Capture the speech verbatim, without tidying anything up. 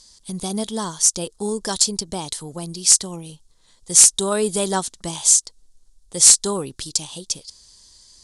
And then at last they all got into bed for Wendy's story, the story they loved best, the story Peter hated.